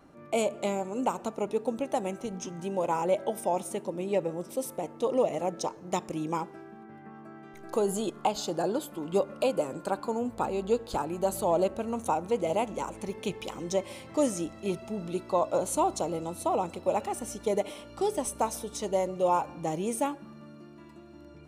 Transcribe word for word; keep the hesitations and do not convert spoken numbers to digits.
è eh, andata proprio completamente giù di morale, o forse, come io avevo il sospetto, lo era già da prima. Così esce dallo studio ed entra con un paio di occhiali da sole per non far vedere agli altri che piange. Così il pubblico eh, social e non solo, anche quella casa, si chiede: cosa sta succedendo a Darisa?